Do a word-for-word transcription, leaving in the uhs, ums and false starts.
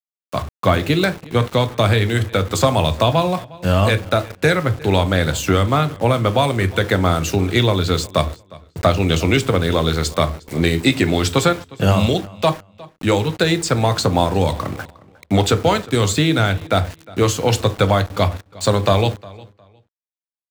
kaikille, jotka ottaa heihin yhteyttä samalla tavalla, Joo. että tervetuloa meille syömään. Olemme valmiit tekemään sun illallisesta, tai sun ja sun ystävän illallisesta, niin ikimuistosen, Joo. mutta joudutte itse maksamaan ruokanne. Mutta se pointti on siinä, että jos ostatte vaikka, sanotaan loppuun,